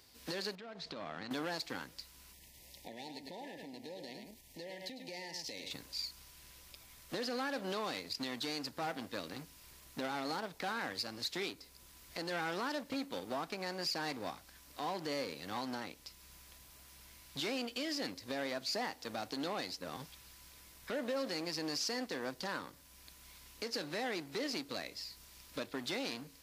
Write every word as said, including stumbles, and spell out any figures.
There's a drugstore and a restaurant. Around the corner from the building, there are two gas stations. There's a lot of noise near Jane's apartment building. There are a lot of cars on the street. And there are a lot of people walking on the sidewalk all day and all night. Jane isn't very upset about the noise, though. Her building is in the center of town. It's a very busy place, but for Jane,